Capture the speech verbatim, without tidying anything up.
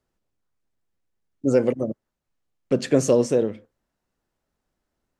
Mas é verdade. Para descansar o cérebro.